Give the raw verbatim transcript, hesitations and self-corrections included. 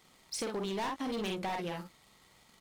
Seguridad alimentaria.